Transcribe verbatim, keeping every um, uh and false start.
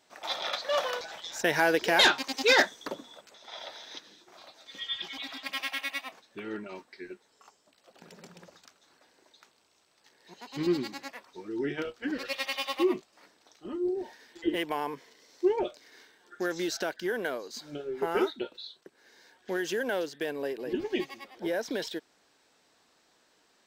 Say hi to the cat. Yeah, here. There now, kid. Hmm. What do we have here? Hmm. Oh. Hey, Mom. What? Where have you stuck your nose? No, huh? Business. Where's your nose been lately? Yes, Mister